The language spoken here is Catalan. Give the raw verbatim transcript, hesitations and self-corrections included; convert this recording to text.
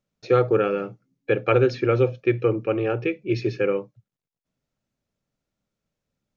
acurada, per part dels filòsofs Tit Pomponi Àtic i Ciceró.